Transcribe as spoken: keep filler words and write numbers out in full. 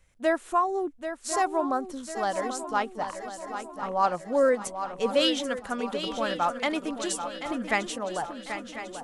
There followed several months of letters like that. A lot of words, evasion of coming to the point about anything, just conventional letters.